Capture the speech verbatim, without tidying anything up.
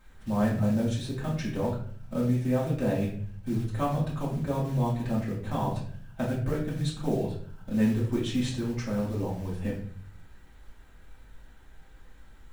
Mine, I noticed a country dog, only the other day, who had come up to Covent Garden Market under a cart and had broken his cord, an end of which he still trailed along with him.